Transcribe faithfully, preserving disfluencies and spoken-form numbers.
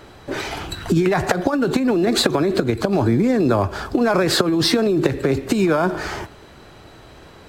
¿Y el hasta cuándo tiene un nexo con esto que estamos viviendo? Una resolución intempestiva